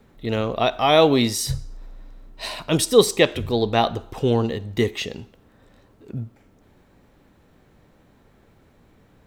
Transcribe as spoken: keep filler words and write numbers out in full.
You know, I, I always, I'm still skeptical about the porn addiction.